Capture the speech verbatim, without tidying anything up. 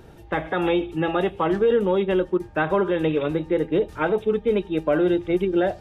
தட்டம்மை, இந்த மாதிரி பல்வேறு நோய்களை குறித்து தகவல்கள் இன்னைக்கு வந்துகிட்டே இருக்கு. அதை குறித்து இன்னைக்கு பல்வேறு செய்திகளை